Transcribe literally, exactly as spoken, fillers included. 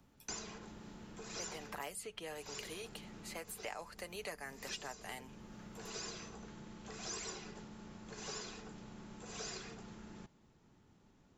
Mit dem Dreißigjährigen Krieg setzte auch der Niedergang der Stadt ein.